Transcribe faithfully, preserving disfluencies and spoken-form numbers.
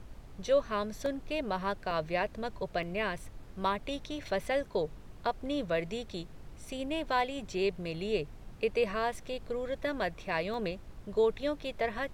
जो हाम्सुन के महाकाव्यात्मक उपन्यास, माटी की फसल को, अपनी वर्दी की, सीने वाली जेब में लिए, इतिहास के क्रूरतम अध्यायों में, गोटियों की तरह